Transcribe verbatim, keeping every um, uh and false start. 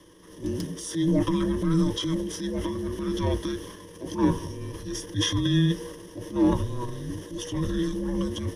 সিম্বলটাকে ভুলে যাচ্ছে এবং সিম্বলটাকে ভুলে যাওয়াতে আপনার স্পেশালি আপনার কোস্টাল এরিয়াগুলো যে